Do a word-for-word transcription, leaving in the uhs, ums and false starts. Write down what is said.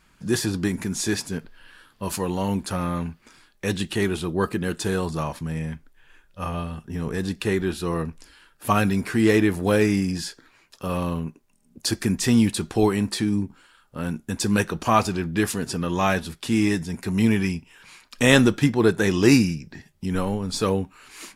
This has been consistent uh, for a long time. Educators are working their tails off, man. Uh, you know, educators are finding creative ways uh, to continue to pour into uh, and to make a positive difference in the lives of kids and community and the people that they lead, you know. And so